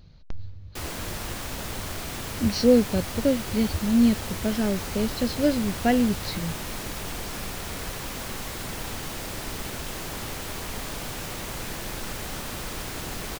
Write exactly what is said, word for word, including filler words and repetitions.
Джой, подбрось, блядь, монетку, пожалуйста. Я сейчас вызову полицию.